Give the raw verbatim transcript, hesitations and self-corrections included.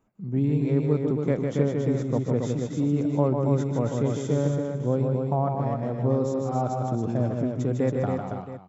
Being able to capture this complexity, all this conversation going on enables us to have richer data.